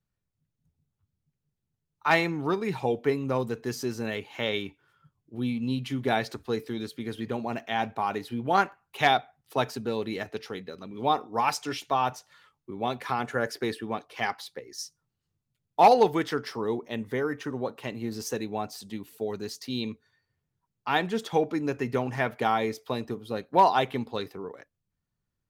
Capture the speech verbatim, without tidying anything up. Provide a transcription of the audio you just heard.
I am really hoping, though, that this isn't a, hey, we need you guys to play through this because we don't want to add bodies. We want cap flexibility at the trade deadline. We want roster spots. We want contract space. We want cap space. All of which are true and very true to what Kent Hughes has said he wants to do for this team. I'm just hoping that they don't have guys playing through it like, well, I can play through it.